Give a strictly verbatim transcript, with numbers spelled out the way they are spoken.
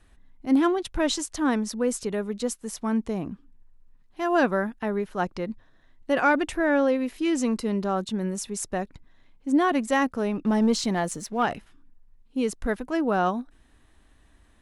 And how much precious time is wasted over just this one thing? However, I reflected, that arbitrarily refusing to indulge him in this respect is not exactly my mission as his wife. He is perfectly well,